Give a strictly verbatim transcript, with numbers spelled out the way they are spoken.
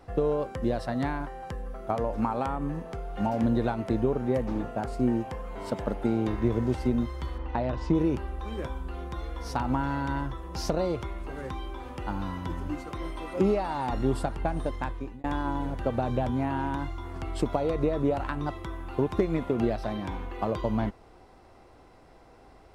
Itu biasanya kalau malam mau menjelang tidur dia dikasih seperti direbusin air sirih iya. sama serai. Nah, iya, diusapkan ke kakinya, ke badannya, supaya dia biar anget. Rutin itu biasanya kalau pemain.